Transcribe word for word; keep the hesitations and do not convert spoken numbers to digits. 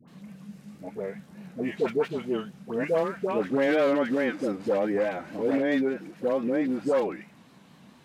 Okay. And you said this is your granddaughter's dog? The grand, my grandson's dog, yeah. Okay. They named it, dog named is Zoe.